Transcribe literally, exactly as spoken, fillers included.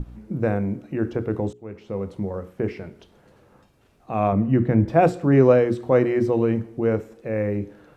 than your typical switch, so it's more efficient. Um, you can test relays quite easily with a